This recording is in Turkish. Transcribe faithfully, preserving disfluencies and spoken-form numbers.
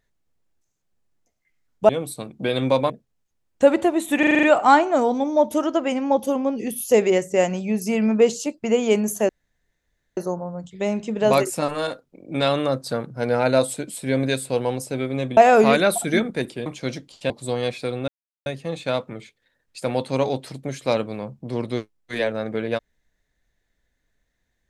Biliyor musun? Benim babam Tabii tabii sürüyor aynı. Onun motoru da benim motorumun üst seviyesi yani yüz yirmi beşlik bir de yeni sezon onunki. Benimki biraz bak sana ne anlatacağım. Hani hala sü- sürüyor mu diye sormamın sebebi ne biliyor? bayağı Hala sürüyor mu peki? Çocukken dokuz on yaşlarındayken şey yapmış. İşte motora oturtmuşlar bunu. Durduğu yerden hani böyle